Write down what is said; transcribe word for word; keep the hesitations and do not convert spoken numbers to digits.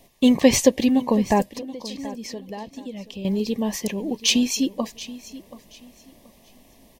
In questo primo contatto decine di soldati iracheni rimasero uccisi o